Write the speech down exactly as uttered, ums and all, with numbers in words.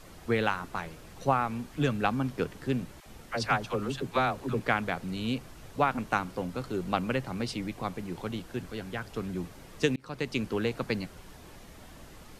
เวลาไปความเหลื่อมล้ำมันเกิดขึ้นประชาชนรู้สึกว่าอุดมการณ์แบบนี้ว่ากันตามตรงก็คือมันไม่ได้ทำให้ชีวิตความเป็นอยู่เขาดีขึ้นเขายังยากจนอยู่ซึ่งข้อเท็จจริงตัวเลขก็เป็นอย่าง